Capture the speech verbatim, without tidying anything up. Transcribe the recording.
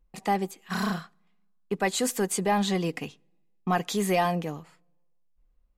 Ставить «р» и почувствовать себя Анжеликой, маркизой ангелов.